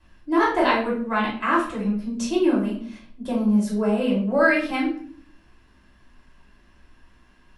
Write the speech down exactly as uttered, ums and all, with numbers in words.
Not that I would run after him continually, get in his way and worry him.